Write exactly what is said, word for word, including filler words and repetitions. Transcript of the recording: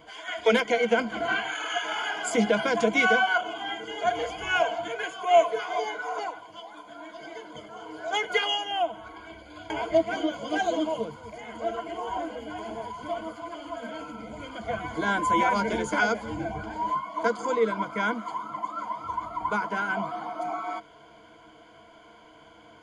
هناك إذن استهدافات جديدة. الآن سيارات الإسعاف تدخل إلى المكان بعد أن